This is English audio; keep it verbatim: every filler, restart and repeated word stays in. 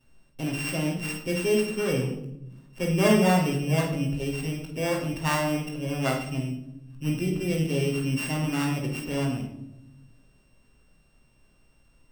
In a sense, this is true, but no one is more impatient or intolerant of interruption when deeply engaged in some line of experiment.